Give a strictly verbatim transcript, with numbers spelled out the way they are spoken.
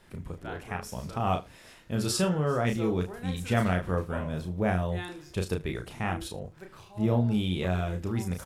You can put the castle on top. And it was a similar idea with the Gemini program as well, just a bigger capsule. The only, uh, the reason the